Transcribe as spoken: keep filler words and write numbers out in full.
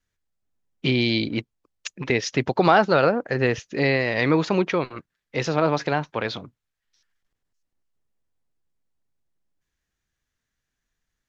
y, y de este, y poco más, la verdad. De este, eh, a mí me gusta mucho esas zonas más que nada por eso.